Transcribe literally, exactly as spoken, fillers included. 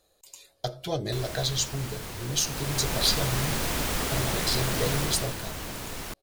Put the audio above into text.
Actualment la casa és buida i només s'utilitza parcialment per a magatzem d'eines del camp.